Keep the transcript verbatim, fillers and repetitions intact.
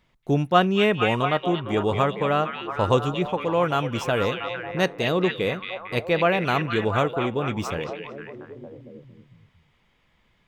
কোম্পানীয়ে বৰ্ণনাটোত ব্যৱহাৰ কৰা সহযোগীসকলৰ নাম বিচাৰে নে তেওঁলোকে একেবাৰে নাম ব্যৱহাৰ কৰিব নিবিচাৰে?